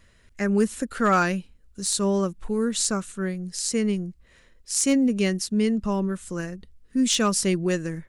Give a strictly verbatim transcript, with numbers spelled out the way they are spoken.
And with the cry, the soul of poor suffering, sinning, sinned against Min Palmer fled, who shall say whither?